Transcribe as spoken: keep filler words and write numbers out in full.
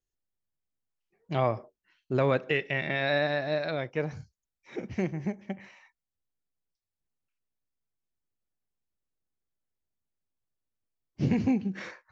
اه، لو إيه- إيه- إيه- إيه- كده.